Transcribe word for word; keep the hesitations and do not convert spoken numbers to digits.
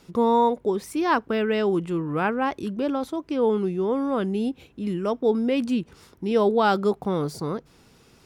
gan-an kò sí àpẹẹrẹ òjò rárá. Ìgbélọsókè oòrùn yóò ràn ní ìlọ́po méjì ní ọwọ́ aago kan ọ̀sán.